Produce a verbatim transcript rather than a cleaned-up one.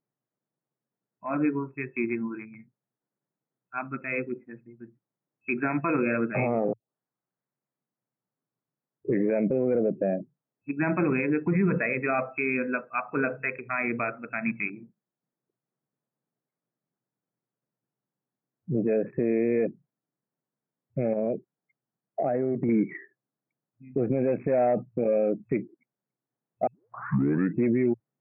और भी बहुत सी चीजें हो रही हैं। आप बताइए कुछ ऐसे कुछ एग्जाम्पल वगैरह बताइए। हाँ एग्जाम्पल वगैरह बताएं। एग्जाम्पल वगैरह कुछ भी बताइए जो आपके मतलब आपको लगता है कि हाँ ये बात बतानी चाहिए। जैसे आईओटी, उसमें जैसे आप सिक्योरिटी भी